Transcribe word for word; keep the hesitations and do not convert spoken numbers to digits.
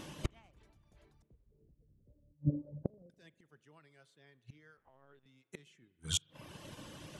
today. Thank you for joining us, and here are the issues.